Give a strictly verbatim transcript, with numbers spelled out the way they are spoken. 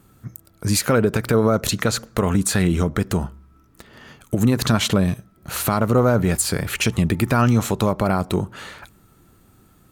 získali detektivové příkaz k prohlídce jejího bytu. Uvnitř našli Farverové věci, včetně digitálního fotoaparátu